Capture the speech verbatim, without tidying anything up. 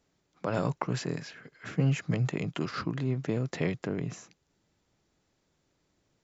But our cruises fringed mainly into truly veiled territories.